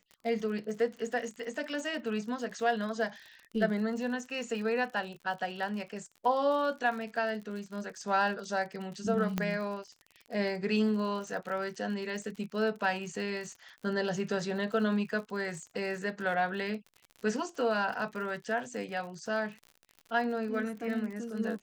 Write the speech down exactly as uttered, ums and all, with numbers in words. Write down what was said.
El turi este esta este esta clase de turismo sexual, ¿no? O sea, Sí. también mencionas que se iba a ir a Tai a Tailandia, que es otra meca del turismo sexual, o sea, que muchos Bueno. europeos, eh, gringos se aprovechan de ir a este tipo de países donde la situación económica, pues, es deplorable, pues, justo a aprovecharse y abusar. Ay, no, igual me tiene muy Justamente es lo desconcert